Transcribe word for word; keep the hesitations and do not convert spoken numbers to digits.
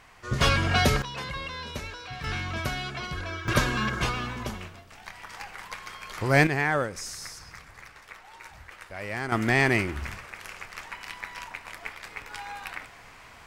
Glenn Harris, Diana Manning.